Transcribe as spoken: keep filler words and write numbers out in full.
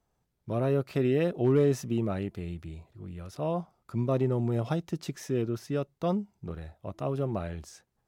머라이어 캐리의 Always Be My Baby, 그리고 이어서 금발이 너무의 화이트 칙스에도 쓰였던 노래 A Thousand Miles,